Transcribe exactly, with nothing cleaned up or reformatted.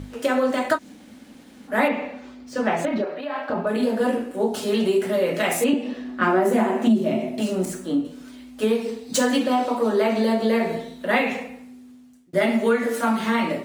क्या बोलते हैं, राइट। सो वैसे जब भी आप कबड्डी अगर वो खेल देख रहे हैं तो ऐसे ही आवाजें आती है टीम्स की कि जल्दी पैर पकड़ो, leg leg leg, right, then hold from hand,